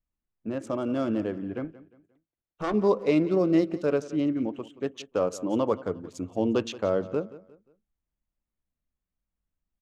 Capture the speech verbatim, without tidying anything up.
Ne sana ne önerebilirim? Tam bu enduro naked arası yeni bir motosiklet çıktı aslında. Ona bakabilirsin. Honda çıkardı.